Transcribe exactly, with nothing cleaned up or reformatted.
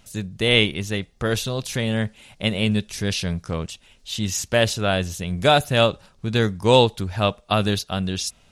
Today is a personal trainer and a nutrition coach. She specializes in gut health with her goal to help others understand